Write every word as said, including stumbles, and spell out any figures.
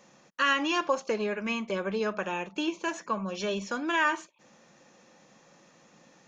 Anya posteriormente abrió para artistas como Jason Mraz